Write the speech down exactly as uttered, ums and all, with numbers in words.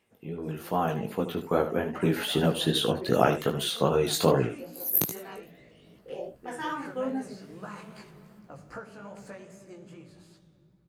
You will find a photograph and brief synopsis of the item's uh, story. Lack of personal faith in Jesus.